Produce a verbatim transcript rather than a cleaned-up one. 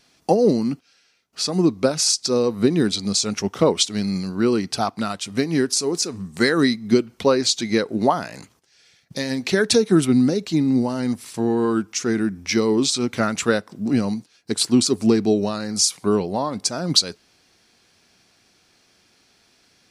own some of the best uh, vineyards in the Central Coast. I mean, really top-notch vineyards, so it's a very good place to get wine. And Caretaker has been making wine for Trader Joe's to contract, you know, exclusive label wines for a long time. Because I